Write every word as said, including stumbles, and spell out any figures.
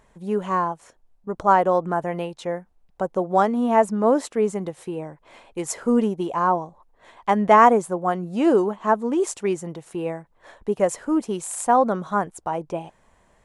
"You have," replied Old Mother Nature, "but the one he has most reason to fear is Hooty the Owl, and that is the one you have least reason to fear, because Hooty seldom hunts by day."